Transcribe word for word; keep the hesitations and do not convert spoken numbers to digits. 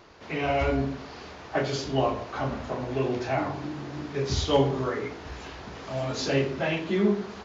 And I just love coming from a little town. It's so great. I want to say thank you